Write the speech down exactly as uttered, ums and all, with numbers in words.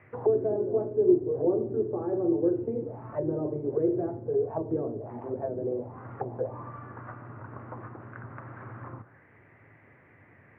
Quick on questions one through five on the worksheet, and then I'll be right back to help you out if you don't have any concerns.